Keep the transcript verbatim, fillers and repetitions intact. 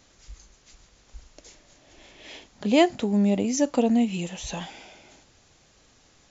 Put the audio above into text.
глент умер из за коронавируса